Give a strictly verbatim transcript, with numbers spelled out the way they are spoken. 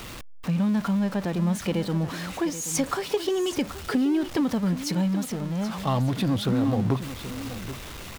いろんな考え方ありますけれども、これ世界的に見て国によっても多分違いますよね。あもちろんそれはもう、うん